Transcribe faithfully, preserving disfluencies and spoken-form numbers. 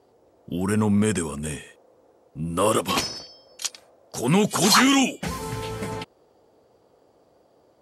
俺の目ではねえ。ならばこの小十郎